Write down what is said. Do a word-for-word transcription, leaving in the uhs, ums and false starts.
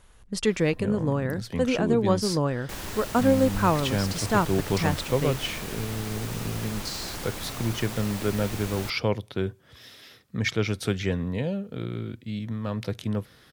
Mister Drake and the lawyer, for the other was a lawyer, were utterly powerless to stop the catastrophe. Więc w takim skrócie będę nagrywał shorty, myślę, że codziennie i mam taki nowy